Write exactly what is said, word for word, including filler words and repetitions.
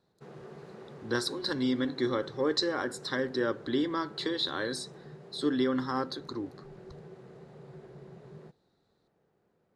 Das Unternehmen gehört heute als Teil der Blema Kircheis zur Leonhard Group.